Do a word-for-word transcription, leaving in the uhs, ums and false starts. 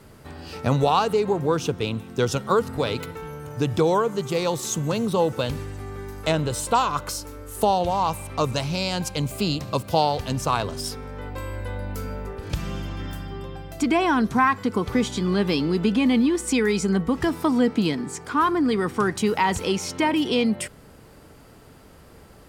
And while they were worshiping, there's an earthquake, the door of the jail swings open, and the stocks fall off of the hands and feet of Paul and Silas. Today on Practical Christian Living, we begin a new series in the book of Philippians, commonly referred to as a study in truth.